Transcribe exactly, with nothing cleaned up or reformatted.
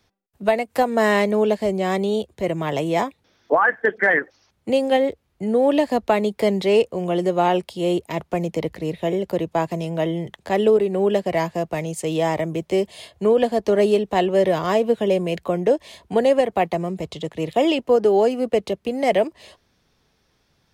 வணக்கம் நூலக ஞானி பெருமாள் ஐயா. வாழ்த்துக்கள். நீங்கள் நூலக பணிக்கென்றே உங்களது வாழ்க்கையை அர்ப்பணித்திருக்கிறீர்கள். குறிப்பாக நீங்கள் கல்லூரி நூலகராக பணி செய்ய ஆரம்பித்து நூலகத்துறையில் பல்வேறு ஆய்வுகளை மேற்கொண்டு முனைவர் பட்டமும் பெற்றிருக்கிறீர்கள். இப்போது ஓய்வு பெற்ற பின்னரும்